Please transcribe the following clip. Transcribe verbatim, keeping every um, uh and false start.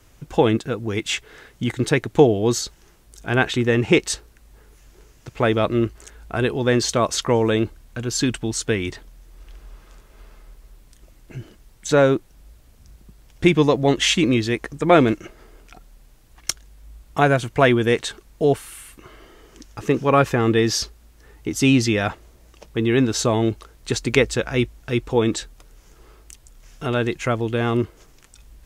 the point at which you can take a pause and actually then hit the play button, and it will then start scrolling at a suitable speed. So people that want sheet music at the moment either have to play with it, or f I think what I found is it's easier when you're in the song just to get to a, a point and let it travel down